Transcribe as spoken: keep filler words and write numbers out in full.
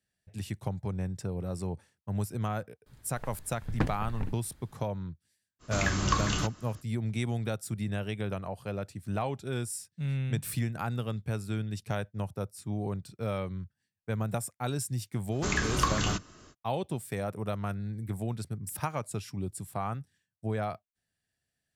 Komponente oder so. Man muss immer zack auf zack die Bahn und Bus bekommen. Ähm, dann kommt noch die Umgebung dazu, die in der Regel dann auch relativ laut ist, mm. mit vielen anderen Persönlichkeiten noch dazu. Und ähm, wenn man das alles nicht gewohnt ist, weil man Auto fährt oder man gewohnt ist, mit dem Fahrrad zur Schule zu fahren, wo ja